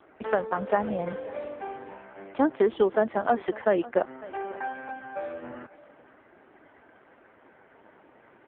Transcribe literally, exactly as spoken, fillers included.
冷房三年，将紫薯分成二十克一个。